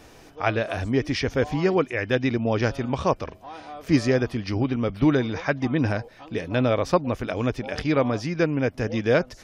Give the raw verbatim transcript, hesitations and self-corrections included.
على أهمية الشفافية والإعداد لمواجهة المخاطر في زيادة الجهود المبذولة للحد منها، لأننا رصدنا في الآونة الأخيرة مزيدا من التهديدات